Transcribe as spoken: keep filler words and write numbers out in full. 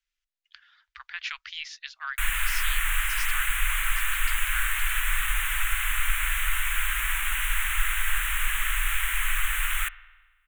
Perpetual peace is arguably seen as a starting point for contemporary development.